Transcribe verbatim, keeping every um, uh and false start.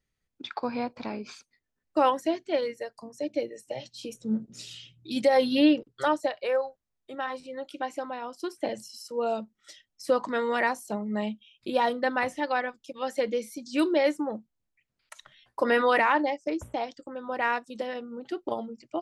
de correr atrás. Com certeza, com certeza, certíssimo. E daí, nossa, eu imagino que vai ser o maior sucesso sua, sua comemoração, né? E ainda mais que agora que você decidiu mesmo comemorar, né? Fez certo, comemorar a vida é muito bom, muito